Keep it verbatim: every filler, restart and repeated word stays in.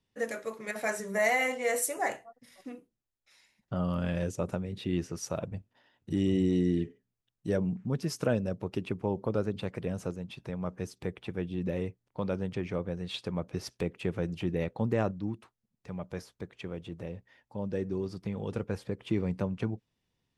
daqui a pouco minha fase velha, e assim vai. Não, é exatamente isso, sabe? E, e é muito estranho, né? Porque, tipo, quando a gente é criança, a gente tem uma perspectiva de ideia. Quando a gente é jovem, a gente tem uma perspectiva de ideia. Quando é adulto, tem uma perspectiva de ideia. Quando é idoso, tem outra perspectiva. Então, tipo,